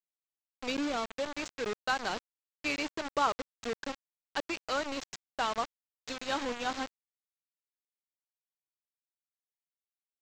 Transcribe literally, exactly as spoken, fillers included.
ਮੇਰੀ ਆਮਦਨ ਦੇ ਸਰੋਤਾਂ ਨਾਲ ਕਿਹੜੇ ਸੰਭਾਵਿਤ ਜੋਖਮ ਅਤੇ ਅਨਿਸ਼ਚਿਤਤਾਵਾਂ ਜੁੜੀਆਂ ਹੋਈਆਂ ਹਨ?